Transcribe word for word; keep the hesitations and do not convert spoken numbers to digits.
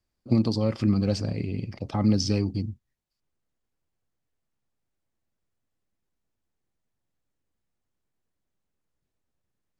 وانت صغير في المدرسة إيه كانت عاملة ازاي وكده؟